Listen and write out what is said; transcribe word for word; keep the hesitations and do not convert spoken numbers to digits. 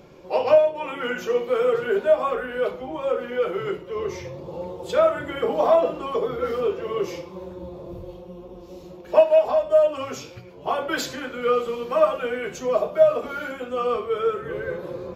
Şoförü de arıyor, kuvarıyor hüttüş, sergi huhallı hüyücüş. Hava hadaluş, ha biskidi yazılmanı, çuh belhine verir.